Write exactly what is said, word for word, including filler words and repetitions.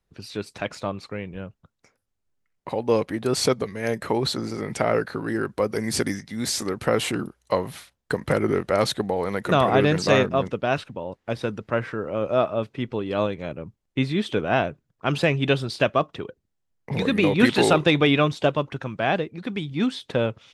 If it's just text on screen, yeah. Hold up, you just said the man coaches his entire career, but then you said he's used to the pressure of competitive basketball in a No, I competitive didn't say of environment. the basketball. I said the pressure of, uh, of people yelling at him. He's used to that. I'm saying he doesn't step up to it. You Well, could you be know, used to people, something, but you don't step up to combat it. You could be used to